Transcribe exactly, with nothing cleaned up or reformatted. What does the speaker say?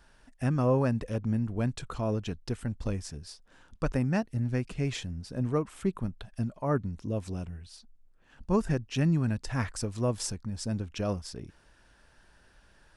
M O and Edmund went to college at different places, but they met in vacations and wrote frequent and ardent love letters. Both had genuine attacks of lovesickness and of jealousy.